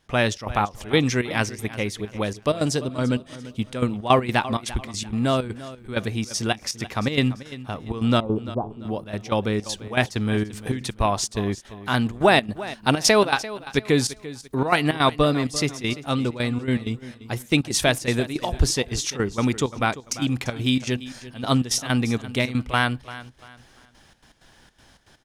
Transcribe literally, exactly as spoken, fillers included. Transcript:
players drop out through injury, as is the case with Wes Burns at the moment, you don't worry that much because you know whoever he selects to come in uh, will know exactly what their job is, where to move, who to pass to, and when. And I say all that because right now, Birmingham City, under Wayne Rooney, I think it's fair to say that the opposite is true when we talk about team cohesion and understanding of a game plan.